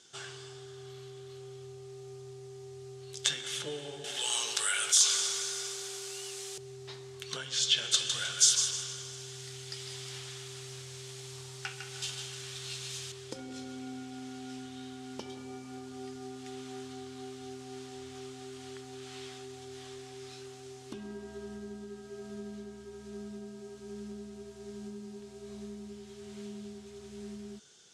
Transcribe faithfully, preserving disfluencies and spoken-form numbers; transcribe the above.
Take four long breaths. Nice, gentle breaths.